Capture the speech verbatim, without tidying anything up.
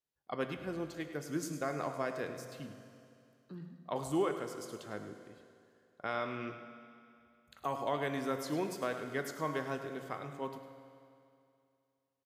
Aber die Person trägt das Wissen dann auch weiter ins Team. Mhm. Auch so etwas ist total möglich. Ähm, auch organisationsweit. Und jetzt kommen wir halt in eine Verantwortung